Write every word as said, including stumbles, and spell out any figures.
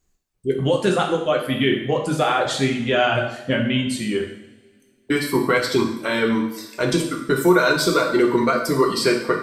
What does that look like for you? What does that actually uh, you know, mean to you? Beautiful question. Um, and just b- before I answer that, you know, going back to what you said quick